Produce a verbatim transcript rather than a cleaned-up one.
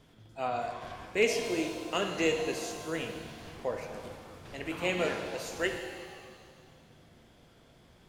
uh, basically undid the screen portion, and it became a, a straight